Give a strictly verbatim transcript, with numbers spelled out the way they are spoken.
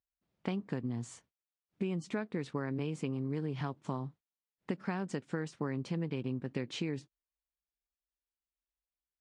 Thank goodness. The instructors were amazing and really helpful. The crowds at first were intimidating, but their cheers